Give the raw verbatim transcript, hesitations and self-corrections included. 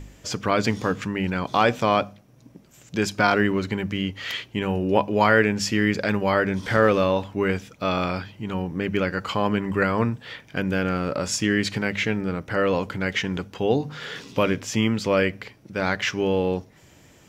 Surprising part for me. Now, I thought this battery was going to be, you know, wired in series and wired in parallel with, uh, you know, maybe like a common ground and then a, a series connection and then a parallel connection to pull. But it seems like the actual